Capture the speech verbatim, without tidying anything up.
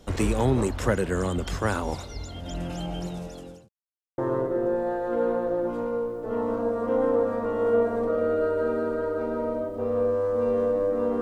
The only predator on the prowl.